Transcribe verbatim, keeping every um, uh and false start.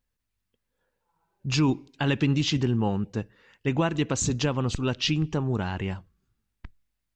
Giù, alle pendici del monte, le guardie passeggiavano sulla cinta muraria.